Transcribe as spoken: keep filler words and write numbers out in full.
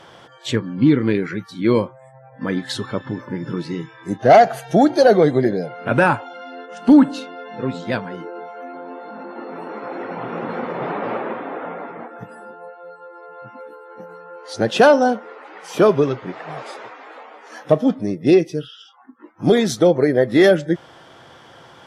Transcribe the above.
чем мирное житье моих сухопутных друзей. Итак, в путь, дорогой Гулливер. А да, в путь, друзья мои. Сначала все было прекрасно. Попутный ветер, мыс Доброй Надежды,